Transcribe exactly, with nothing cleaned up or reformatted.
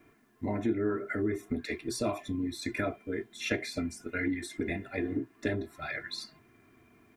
Modular arithmetic is often used to calculate checksums that are used within identifiers.